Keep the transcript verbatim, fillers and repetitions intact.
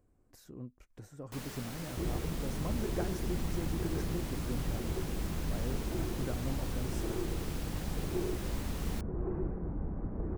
und das ist auch ein bisschen meine Erfahrung, dass man geistlich sehr gute Gespräche führen kann, weil unter anderem auch ganz